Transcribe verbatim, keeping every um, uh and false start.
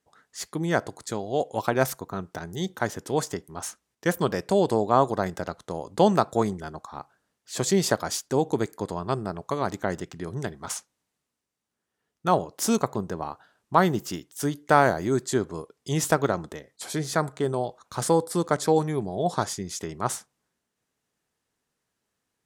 仕組みや特徴を分かりやすく簡単に解説をしていきます。ですので、当動画をご覧いただくと、どんなコインなのか、初心者が知っておくべきことは何なのかが理解できるようになります。なお、通貨くんでは、毎日 Twitter や YouTube、Instagram で初心者向けの仮想通貨超入門を発信しています。